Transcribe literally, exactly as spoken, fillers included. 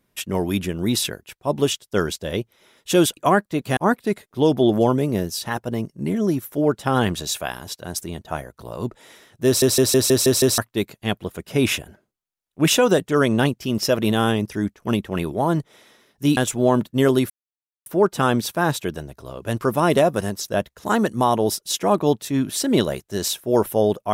Norwegian research published Thursday shows Arctic Arctic global warming is happening nearly four times as fast as the entire globe. This is, this is, this is, this is Arctic amplification. We show that during nineteen seventy-nine through twenty twenty-one, the has warmed nearly four times faster than the globe and provide evidence that climate models struggle to simulate this fourfold